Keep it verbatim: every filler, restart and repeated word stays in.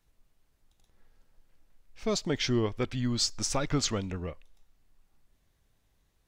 First, make sure that we use the cycles renderer.